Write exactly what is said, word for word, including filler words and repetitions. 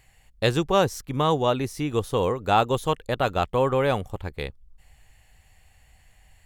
এজোপা schema wallichii গছৰ গা-গছত এটা গাঁতৰ দৰে অংশ থাকে।